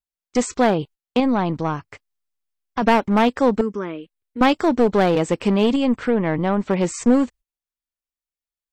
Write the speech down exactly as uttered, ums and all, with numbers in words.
Display. Inline block. About Michael Bublé. Michael Bublé is a Canadian crooner known for his smooth,